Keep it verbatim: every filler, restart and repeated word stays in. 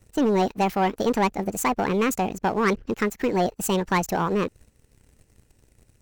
Seemingly, therefore, the intellect of the disciple and master is but one, and consequently the same applies to all men.